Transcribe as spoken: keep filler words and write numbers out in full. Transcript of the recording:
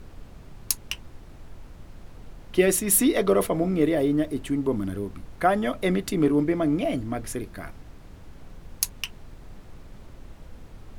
K I C C e gorofa mong'ere ahinya e chuny boma Nairobi. Kanyo emitime rombe mang'eny mag sirikal.